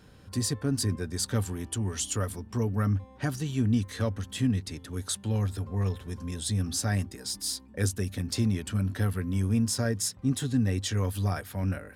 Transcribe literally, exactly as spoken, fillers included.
Participants in the Discovery Tours travel program have the unique opportunity to explore the world with museum scientists as they continue to uncover new insights into the nature of life on Earth.